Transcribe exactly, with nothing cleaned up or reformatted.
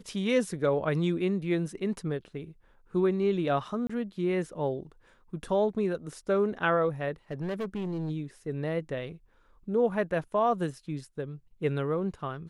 Thirty years ago, I knew Indians intimately, who were nearly a hundred years old, who told me that the stone arrowhead had never been in use in their day, nor had their fathers used them in their own time.